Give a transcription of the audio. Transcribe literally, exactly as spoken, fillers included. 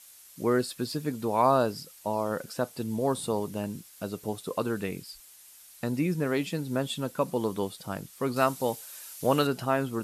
where specific du'as are accepted more so than as opposed to other days. And these narrations mention a couple of those times. For example, one of the times where